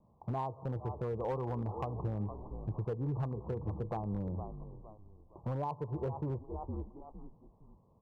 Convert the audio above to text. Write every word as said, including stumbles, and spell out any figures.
When Oz finished the story, the older woman hugged him, and she said, "You can come to church and sit by me." And when he asked if, he, if she was...